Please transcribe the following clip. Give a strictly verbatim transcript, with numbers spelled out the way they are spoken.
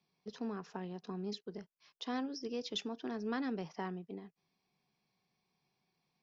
تو موفقیت آمیز بوده. چند روز دیگه چشماتون از منم بهتر میبینن.